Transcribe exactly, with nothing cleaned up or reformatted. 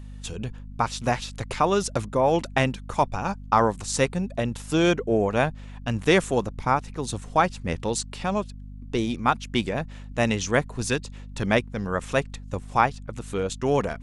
but that the colours of gold and copper are of the second and third order, and therefore the particles of white metals cannot be much bigger than is requisite to make them reflect the white of the first order.